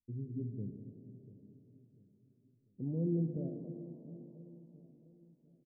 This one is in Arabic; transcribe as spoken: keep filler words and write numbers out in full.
لذيذ جدا. المهم انت